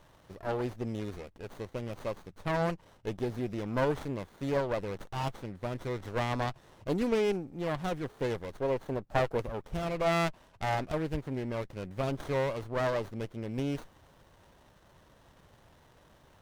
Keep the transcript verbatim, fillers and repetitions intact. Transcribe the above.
is always the music. It's the thing that sets the tone. It gives you the emotion, the feel, whether it's action, adventure, drama. And you may, you know, have your favorites, whether it's from the park with O Canada, um, everything from the American Adventure, as well as the Making of Me.